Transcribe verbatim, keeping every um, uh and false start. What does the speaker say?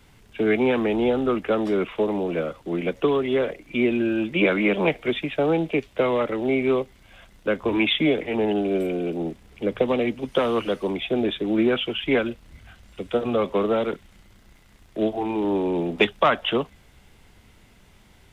se venía meneando el cambio de fórmula jubilatoria y el día viernes precisamente estaba reunido la comisión en, el, en la Cámara de Diputados, la Comisión de Seguridad Social, tratando de acordar un despacho